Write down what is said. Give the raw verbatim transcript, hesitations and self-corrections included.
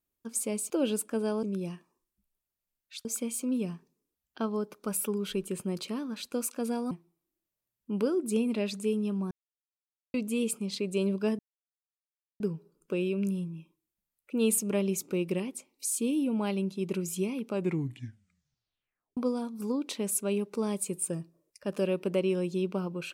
Вся семья тоже сказала семья. Что вся семья. А вот послушайте сначала, что сказала. Был день рождения мамы. Чудеснейший день в году, по ее мнению. К ней собрались поиграть все ее маленькие друзья и подруги. Была в лучшее свое платьице, которое подарила ей бабушка.